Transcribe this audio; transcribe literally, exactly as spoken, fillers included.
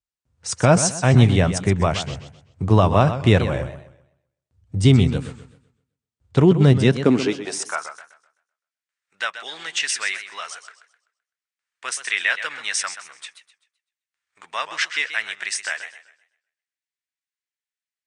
Сказ о Невьянской башне. Глава первая. Демидов. Трудно деткам жить без сказок. До полночи своих глазок. Пострелятам не сомкнуть. К бабушке они пристали.